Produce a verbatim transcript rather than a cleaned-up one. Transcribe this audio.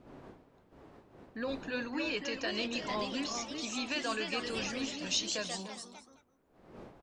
L'oncle Louis était un émigrant russe qui vivait dans le ghetto juif de Chicago.